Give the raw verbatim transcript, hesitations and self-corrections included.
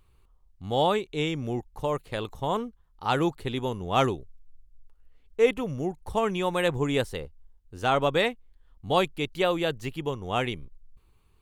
মই এই মূৰ্খৰ খেলখন আৰু খেলিব নোৱাৰো। এইটো মূৰ্খৰ নিয়মেৰে ভৰি আছে যাৰ বাবে মই কেতিয়াও ইয়াত জিকিব নোৱাৰিম।